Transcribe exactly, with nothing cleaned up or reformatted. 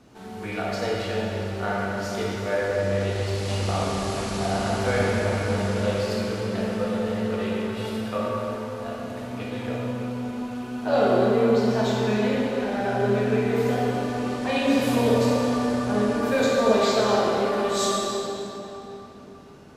Relaxation and skin care really is about uh, very important places for everybody, anybody who wishes to come and give it a go. Hello, my name is Natasha Burney, uh, I'm a midwife. I use the foot. Um, first of all, I started because